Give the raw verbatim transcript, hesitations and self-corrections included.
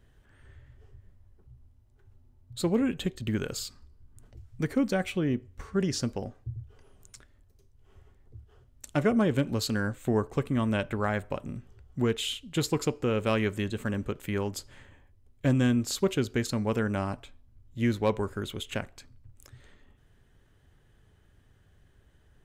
So what did it take to do this? The code's actually pretty simple. I've got my event listener for clicking on that derive button, which just looks up the value of the different input fields and then switches based on whether or not use web workers was checked.